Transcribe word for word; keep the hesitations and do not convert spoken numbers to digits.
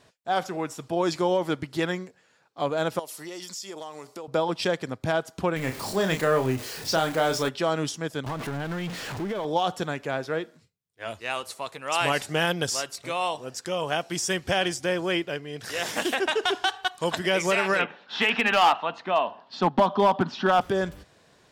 Afterwards, the boys go over the beginning of N F L free agency, along with Bill Belichick and the Pats putting a clinic early, signing guys like Jonnu Smith and Hunter Henry. We got a lot tonight, guys, right? Yeah, yeah. Let's fucking ride. It's March Madness. Let's go. Let's go. Happy Saint Patty's Day late, I mean. Yeah. Hope you guys exactly. let it rip. Shaking it off. Let's go. So buckle up and strap in.